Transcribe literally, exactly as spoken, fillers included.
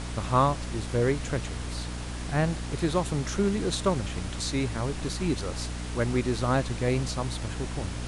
The heart is very treacherous, and it is often truly astonishing to see how it deceives us when we desire to gain some special point.